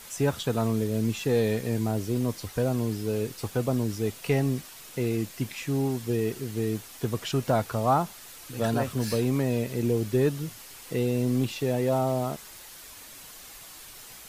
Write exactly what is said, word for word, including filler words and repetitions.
השיח שלנו למי שמאזין או צופה לנו, זה, צופה בנו, זה כן אה, תיגשו ו, ותבקשו את ההכרה, בהחלט. ואנחנו באים אה, לעודד אה, מי שהיה